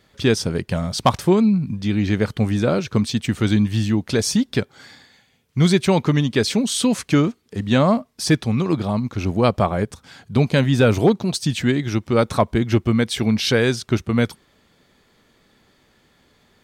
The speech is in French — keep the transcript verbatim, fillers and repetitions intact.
Pièce avec un smartphone dirigé vers ton visage, comme si tu faisais une visio classique. Nous étions en communication, sauf que, eh bien, c'est ton hologramme que je vois apparaître. Donc un visage reconstitué que je peux attraper, que je peux mettre sur une chaise, que je peux mettre...